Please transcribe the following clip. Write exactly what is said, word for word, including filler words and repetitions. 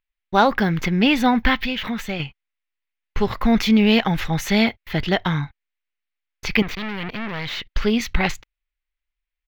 Welcome to Maison Papier Français. Pour continuer en français, faites le un. To continue in English, please press